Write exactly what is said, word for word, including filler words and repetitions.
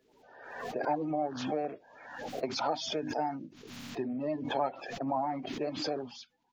The animals were exhausted and the men talked among themselves.